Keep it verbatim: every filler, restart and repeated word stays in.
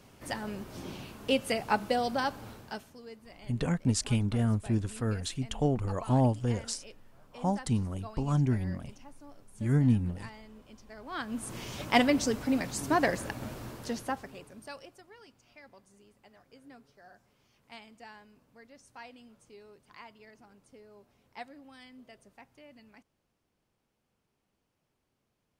Um, it's a, a buildup of fluids. And, and darkness came down through the firs. He told her all this, haltingly, blunderingly, yearningly. And into their lungs, and eventually pretty much smothers them, just suffocates them. So it's a really terrible disease, and there is no cure. And um, we're just fighting to, to add years on to everyone that's affected. And my